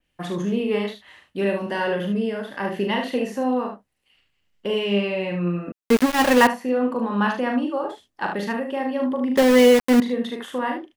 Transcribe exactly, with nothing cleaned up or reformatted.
sus ligues, yo le contaba los míos. Al final se hizo, eh, se hizo una relación como más de amigos, a pesar de que había un poquito de tensión sexual.